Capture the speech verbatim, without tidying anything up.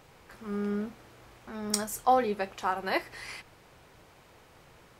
z oliwek czarnych.